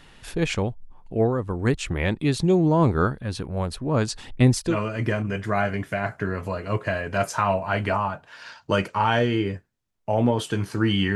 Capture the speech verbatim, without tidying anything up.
official or of a rich man is no longer as it once was, and still, you know, again, the driving factor of like, okay, that's how I got, like, I almost in three years